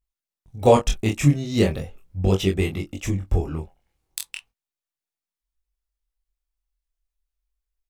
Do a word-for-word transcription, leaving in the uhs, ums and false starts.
Got e chuny yiende, boche bende e chuny polo.